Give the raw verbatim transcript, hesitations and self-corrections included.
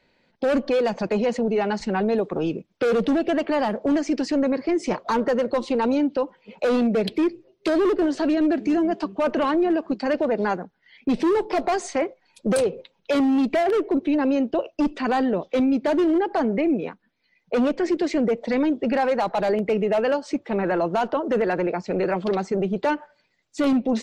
porque la Estrategia de Seguridad Nacional me lo prohíbe. Pero tuve que declarar una situación de emergencia antes del confinamiento e invertir todo lo que no se había invertido en estos cuatro años en los que ustedes gobernaron. Y fuimos capaces de, en mitad del confinamiento, instalarlo, en mitad de una pandemia, en esta situación de extrema gravedad para la integridad de los sistemas y de los datos, desde la Delegación de Transformación Digital, se impulsó